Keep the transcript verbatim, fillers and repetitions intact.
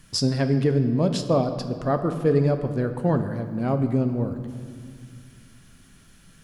and having given much thought to the proper fitting up of their corner, have now begun work.